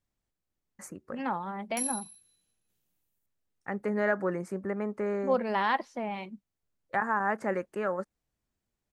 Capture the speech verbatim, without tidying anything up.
Así pues. No, antes no. Antes no era bullying, simplemente, Burlarse. ajá, chalequeo.